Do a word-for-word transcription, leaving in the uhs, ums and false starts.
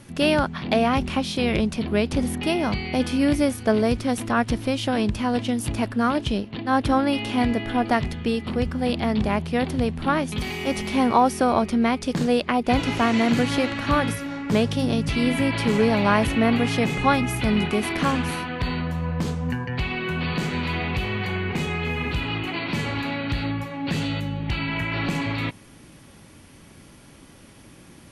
Scale A I Cashier Integrated Scale. It uses the latest artificial intelligence technology. Not only can the product be quickly and accurately priced, it can also automatically identify membership cards, making it easy to realize membership points and discounts.